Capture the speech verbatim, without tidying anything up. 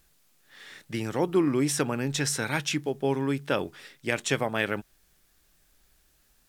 Din rodul lui să mănânce săracii poporului tău, iar ce va mai rămâne